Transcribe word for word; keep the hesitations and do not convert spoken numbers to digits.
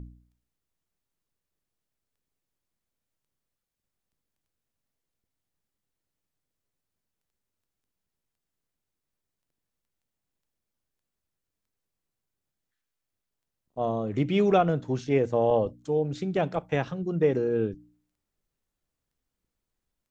어, 리비우라는 도시에서 좀 신기한 카페 한 군데를